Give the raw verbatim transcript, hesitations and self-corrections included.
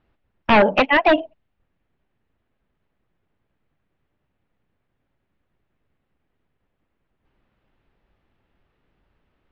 Ờ, em nói đi.